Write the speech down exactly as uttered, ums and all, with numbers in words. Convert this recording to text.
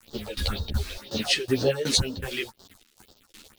Hecho diferencia entre